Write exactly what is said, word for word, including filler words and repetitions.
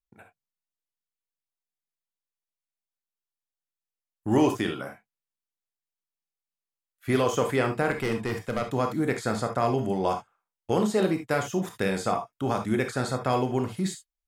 Ruthille. Filosofian tärkein tehtävä tuhatyhdeksänsataaluvulla on selvittää suhteensa tuhatyhdeksänsataaluvun his-